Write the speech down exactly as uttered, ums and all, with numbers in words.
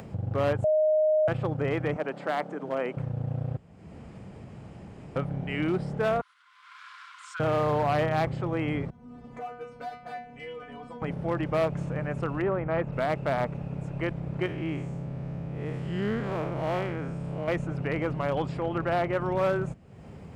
But special day, they had attracted like of new stuff. So I actually got this backpack new, and it was only forty bucks, and it's a really nice backpack. It's a good, good. Twice as big as my old shoulder bag ever was.